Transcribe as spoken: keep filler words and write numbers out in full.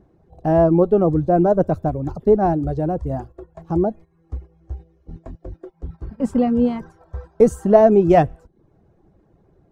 مدن وبلدان ماذا تختارون؟ أعطينا المجالات يا محمد. إسلاميات. إسلاميات.